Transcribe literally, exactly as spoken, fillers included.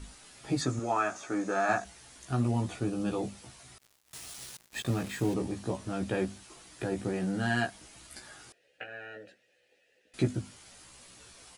piece of wire through there and the one through the middle, just to make sure that we've got no de debris in there, and give the